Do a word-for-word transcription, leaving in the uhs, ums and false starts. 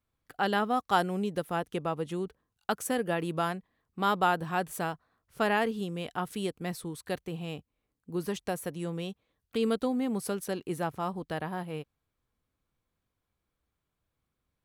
علاوہ قانونی دفعات کے باوجود اکثر گاڑی بان مابعد حادثہ فرار ہی میں عافیت محسوس کرتے ہیں گذشتہ صدیوں میں قیمتوں میں مسلسل اضافہ ہوتا رہا ہے۔